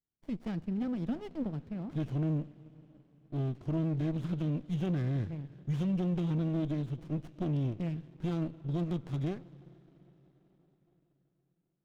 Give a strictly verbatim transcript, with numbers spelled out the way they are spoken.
수 있지 않겠냐, 뭐 이런 얘기인 것 같아요. 근데 저는 어, 그런 내부 사정 이전에 네. 위성 정당하는 것에 대해서 정치권이 네. 그냥 무감각하게